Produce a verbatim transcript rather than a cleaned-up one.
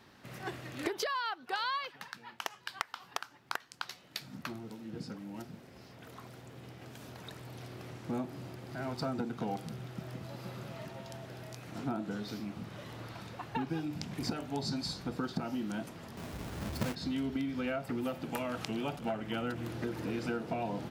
Good job, Guy! No, we don't need this anymore. Well, now it's on to Nicole. I'm not embarrassing you. We've been inseparable since the first time we met. I was texting you immediately after we left the bar, but we left the bar together. The days there to follow.